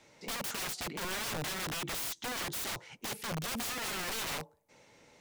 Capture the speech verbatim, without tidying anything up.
interested in your ability to steward. So if he gives you a will,